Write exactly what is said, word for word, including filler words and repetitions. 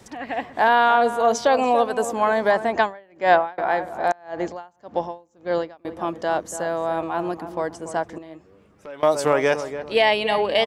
uh, I, was, I was struggling a little bit this morning, but I think I'm ready to go. I've, uh, these last couple holes have really got me pumped up, so um, I'm looking forward to this afternoon. Same answer, I guess. Yeah, you know, it